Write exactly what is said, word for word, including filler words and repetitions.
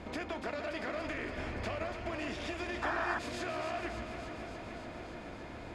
手と体に絡んで空っぽに引きずり込まれつつある。